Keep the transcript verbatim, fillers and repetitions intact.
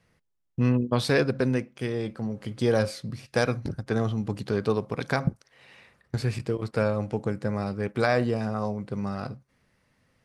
Mm, No sé, depende que como que quieras visitar. Tenemos un poquito de todo por acá. No sé si te gusta un poco el tema de playa o un tema.